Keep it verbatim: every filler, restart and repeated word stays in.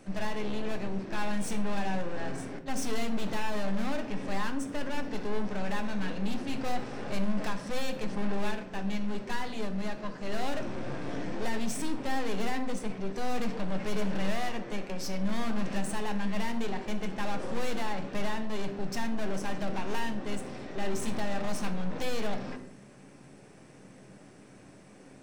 encontrar el libro que buscaban sin lugar a dudas. La ciudad invitada de honor, que fue Ámsterdam, que tuvo un programa magnífico en un café, que fue un lugar también muy cálido, muy acogedor. La visita de grandes escritores como Pérez Reverte, que llenó nuestra sala más grande y la gente estaba afuera esperando y escuchando los altoparlantes. La visita de Rosa Montero.